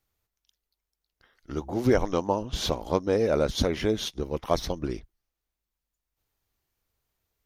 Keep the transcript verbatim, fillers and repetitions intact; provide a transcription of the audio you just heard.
Le Gouvernement s'en remet à la sagesse de votre assemblée.